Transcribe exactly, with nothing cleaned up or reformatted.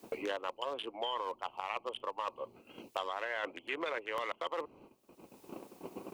για αναπόδοση μόνο καθαρά των στρωμάτων, τα βαρέα αντικείμενα και όλα αυτά πρέπει